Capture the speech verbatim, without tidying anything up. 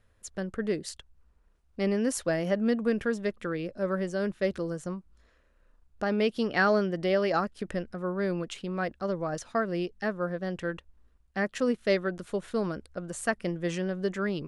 it's been produced, and in this way had Midwinter's victory over his own fatalism, by making Alan the daily occupant of a room which he might otherwise hardly ever have entered, actually favored the fulfillment of the second vision of the dream.